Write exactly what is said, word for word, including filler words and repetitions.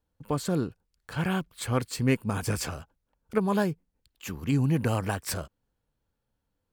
पसल खराब छरछिमेकमाझ छ र मलाई चोरी हुने डर लाग्छ।